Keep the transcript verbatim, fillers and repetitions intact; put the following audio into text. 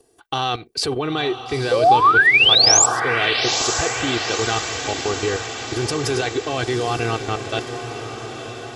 Um, so one of my things I always love with podcasts, or I, it's a pet peeve that we're not going to fall for here, is when someone says, I could, oh, I could go on and on and on, but